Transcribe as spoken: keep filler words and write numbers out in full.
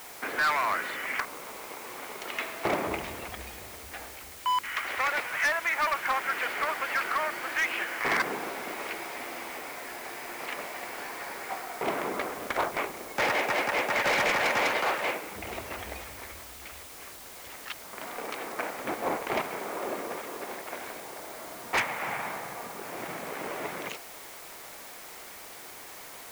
It's now ours. Spotted an enemy helicopter just north of your current position.